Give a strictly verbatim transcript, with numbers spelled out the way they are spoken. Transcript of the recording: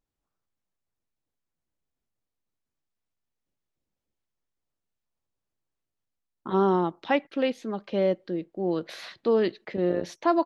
아, 파이크 플레이스 마켓도 있고, 또 그 스타벅스